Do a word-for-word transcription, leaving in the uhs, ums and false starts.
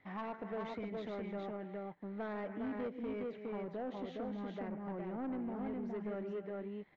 حق باشین انشاءالله و عید فطر پاداش شما در پایان ماه روزه‌داری